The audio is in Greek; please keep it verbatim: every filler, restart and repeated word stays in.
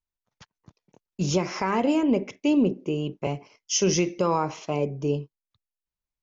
Για χάρη ανεκτήμητη, είπε, σου ζητώ, Αφέντη.